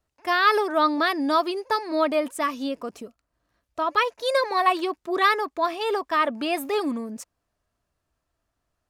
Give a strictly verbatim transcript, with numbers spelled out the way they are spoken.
कालो रङमा नवीनतम मोडेल चाहिएको थियो। तपाईँ किन मलाई यो पुरानो पहेँलो कार बेच्दै हुनुहुन्छ?